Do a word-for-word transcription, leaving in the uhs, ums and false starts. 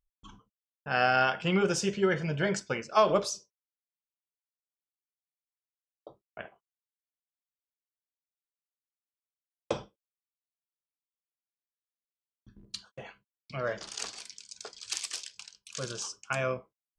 Uh, can you move the C P U away from the drinks, please? Oh, whoops. Right. Okay. All right. What is this? I O